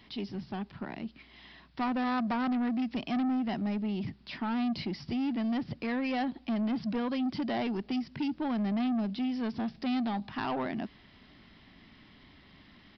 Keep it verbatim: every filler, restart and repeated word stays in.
Jesus, I pray. Father, I bind and rebuke the enemy that may be trying to seed in this area, in this building today with these people. In the name of Jesus, I stand on power and